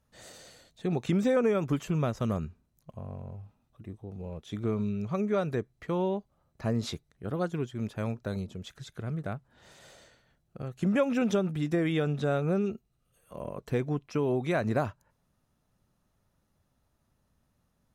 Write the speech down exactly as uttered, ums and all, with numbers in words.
지금 뭐 김세현 의원 불출마 선언, 어, 그리고 뭐 지금 황교안 대표 단식, 여러 가지로 지금 자유한국당이 좀 시끌시끌합니다. 어, 김병준 전 비대위원장은 어, 대구 쪽이 아니라